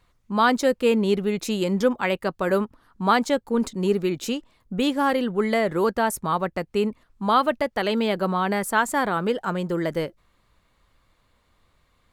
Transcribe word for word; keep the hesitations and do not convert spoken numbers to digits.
மாஞ்சர்-கே நீர்வீழ்ச்சி என்றும் அழைக்கப்படும் மாஞ்சர்-குண்ட் நீர்வீழ்ச்சி பீகாரில் உள்ள ரோதாஸ் மாவட்டத்தின் மாவட்டத் தலைமையகமான சாசாராமில் அமைந்துள்ளது.